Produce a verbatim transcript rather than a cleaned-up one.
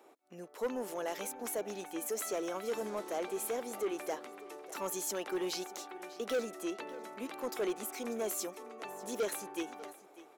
Nous promouvons la responsabilité sociale et environnementale des services de l'État. Transition écologique, égalité, lutte contre les discriminations, diversité.